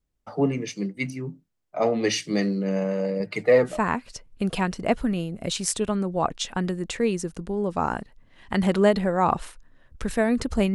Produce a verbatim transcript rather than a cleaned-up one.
هوني مش من فيديو أو مش من uh, كتاب. Fact encountered Eponine as she stood on the watch under the trees of the boulevard and had led her off, preferring to play